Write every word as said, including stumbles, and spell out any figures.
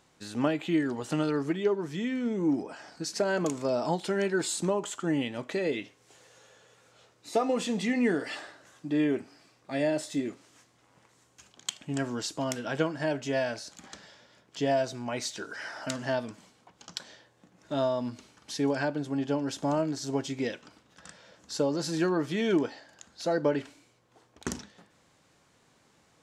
This is Mike here with another video review. This time of uh, alternator smokescreen. Okay. Stop Motion Junior Dude, I asked you. You never responded. I don't have Jazz. Jazz Meister. I don't have him. Um, see what happens when you don't respond? This is what you get. So this is your review. Sorry, buddy.